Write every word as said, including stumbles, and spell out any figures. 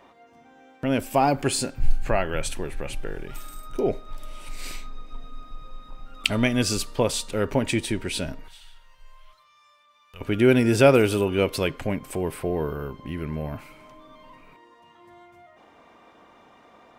We only have five percent progress towards prosperity. Cool. Our maintenance is plus, or zero point two two percent. So if we do any of these others, it'll go up to like zero point four four or even more.